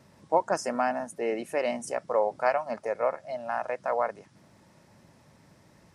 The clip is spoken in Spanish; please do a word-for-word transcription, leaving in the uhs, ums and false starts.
Pocas semanas de diferencia provocaron el terror en la retaguardia.